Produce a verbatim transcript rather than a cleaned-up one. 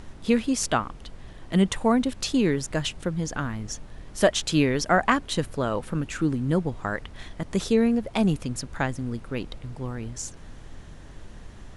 Here he stopped, and a torrent of tears gushed from his eyes. Such tears are apt to flow from a truly noble heart at the hearing of anything surprisingly great and glorious.